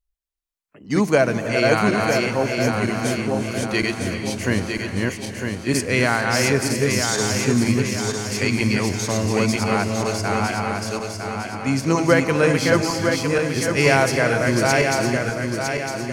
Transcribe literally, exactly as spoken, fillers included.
You've got an A I dig it, trend, trend. This A I is taking notes on what's hot. These new regulations, this A I's got to do its